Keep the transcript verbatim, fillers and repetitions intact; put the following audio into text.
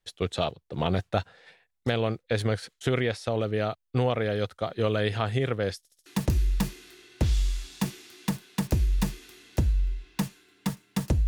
onnistuit saavuttamaan. Että meillä on esimerkiksi syrjässä olevia nuoria, jotka, joille ei ihan hirveästi